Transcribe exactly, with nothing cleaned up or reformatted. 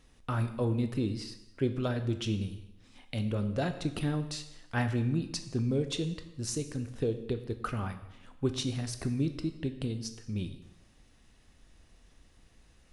"I only this," replied the genie, "and on that account I remit the merchant the second third of the crime which he has committed against me."